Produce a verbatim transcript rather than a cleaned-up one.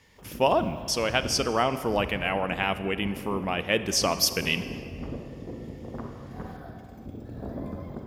Fun. So I had to sit around for like an hour and a half waiting for my head to stop spinning.